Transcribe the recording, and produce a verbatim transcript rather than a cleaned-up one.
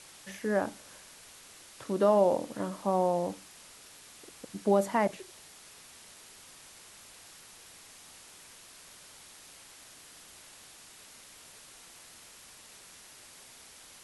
是土豆，然后菠菜之